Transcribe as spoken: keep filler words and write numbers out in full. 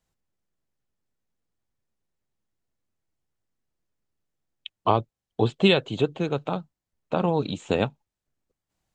아, 오스트리아 디저트가 따, 따로 있어요?